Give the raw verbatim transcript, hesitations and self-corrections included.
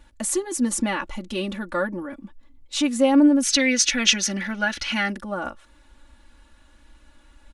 As soon as Miss Mapp had gained her garden room, she examined the mysterious treasures in her left-hand glove.